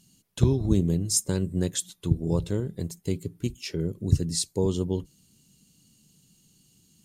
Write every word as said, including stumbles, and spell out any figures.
Two women stand next to water and take a picture with a disposable